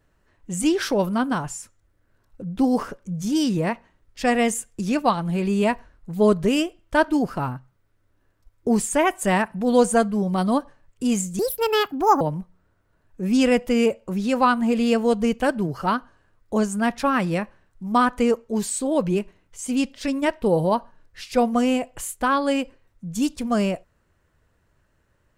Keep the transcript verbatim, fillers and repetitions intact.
зійшов на нас. Дух діє через Євангеліє води та духа. Усе це було задумано і здійснене Богом. Вірити в Євангеліє води та духа означає мати у собі свідчення того, що ми стали дітьми